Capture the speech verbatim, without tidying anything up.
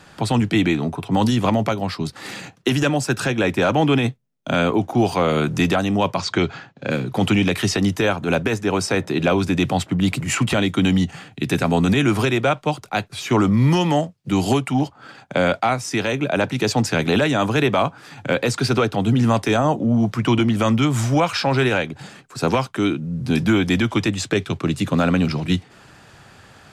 pour cent du P I B. Donc, autrement dit, vraiment pas grand-chose. Évidemment, cette règle a été abandonnée Euh, au cours euh, des derniers mois parce que, euh, compte tenu de la crise sanitaire, de la baisse des recettes et de la hausse des dépenses publiques et du soutien à l'économie, était abandonnée. Le vrai débat porte à, sur le moment de retour euh, à ces règles, à l'application de ces règles. Et là, il y a un vrai débat. Euh, est-ce que ça doit être en deux mille vingt et un ou plutôt deux mille vingt-deux, voire changer les règles ? Il faut savoir que des deux, des deux côtés du spectre politique en Allemagne aujourd'hui,